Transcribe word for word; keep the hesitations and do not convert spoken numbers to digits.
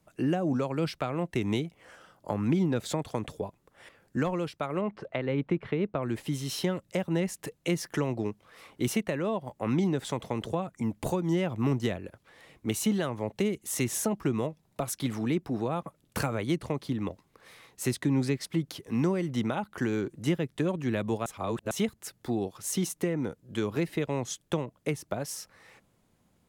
là où l'horloge parlante est née, en mille neuf cent trente-trois. L'horloge parlante, elle a été créée par le physicien Ernest Esclangon. Et c'est alors, en mille neuf cent trente-trois, une première mondiale. Mais s'il l'a inventée, c'est simplement parce qu'il voulait pouvoir travailler tranquillement. C'est ce que nous explique Noël Dimarc, le directeur du laboratoire C I R T pour Système de référence temps-espace,